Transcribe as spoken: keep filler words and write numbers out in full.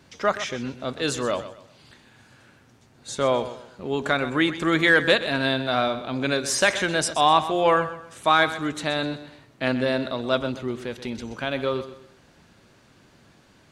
destruction of Israel. So we'll kind of read through here a bit, and then uh, I'm going to section this off, or five through ten, and then eleven through fifteen. So we'll kind of go